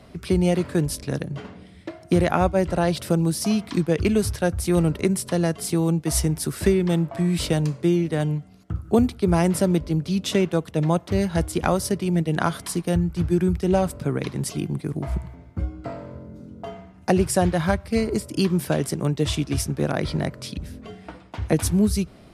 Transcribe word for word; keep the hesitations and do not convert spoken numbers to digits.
disziplinäre Künstlerin. Ihre Arbeit reicht von Musik über Illustration und Installation bis hin zu Filmen, Büchern, Bildern. Und gemeinsam mit dem D J Doktor Motte hat sie außerdem in den achtzigern die berühmte Love Parade ins Leben gerufen. Alexander Hacke ist ebenfalls in unterschiedlichsten Bereichen aktiv. Als Musiker,